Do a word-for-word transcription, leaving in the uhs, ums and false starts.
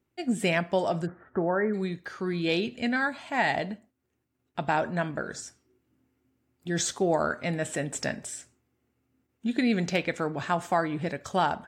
Example of the story we create in our head about numbers. Your score in this instance. You can even take it for how far you hit a club.